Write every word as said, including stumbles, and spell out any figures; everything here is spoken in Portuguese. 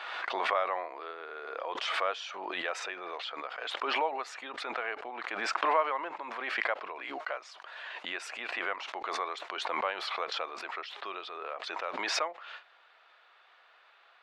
que levaram uh, ao desfecho e à saída de Alexandre Reis. Depois, logo a seguir, o Presidente da República disse que provavelmente não deveria ficar por ali o caso. E a seguir tivemos, poucas horas depois também, o Secretário de Estado das Infraestruturas a, a apresentar a admissão.